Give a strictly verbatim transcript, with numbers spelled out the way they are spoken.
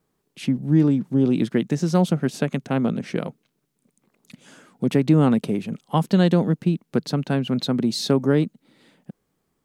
She really, really is great. This is also her second time on the show, which I do on occasion. Often I don't repeat, but sometimes when somebody's so great,